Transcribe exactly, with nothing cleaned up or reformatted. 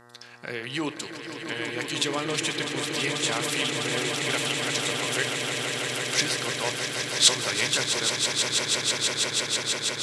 YouTube, jakieś działalności typu zdjęcia, filmy, grafika czy cokolwiek. Wszystko to są zajęcia, które